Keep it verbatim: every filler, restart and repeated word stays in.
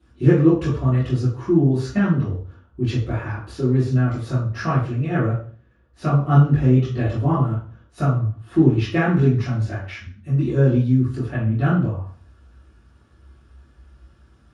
He had looked upon it as a cruel scandal, which had perhaps arisen out of some trifling error, some unpaid debt of honour, some foolish gambling transaction in the early youth of Henry Dunbar.